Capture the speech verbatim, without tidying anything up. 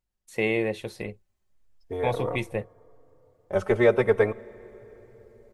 Sí, de hecho sí. Sí, ¿Cómo a huevo. supiste? Es que fíjate que tengo